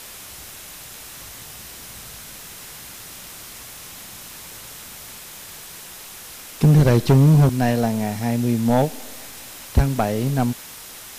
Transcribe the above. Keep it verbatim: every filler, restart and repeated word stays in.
Kính thưa đại chúng, hôm nay là ngày hai mươi mốt tháng bảy năm